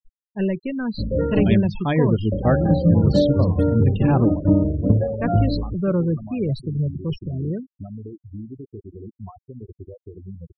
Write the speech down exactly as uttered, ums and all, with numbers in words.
αλλά και ένας τραγελαφικός, κάποιες δωροδοκίες στο δημοτικό σχολείο,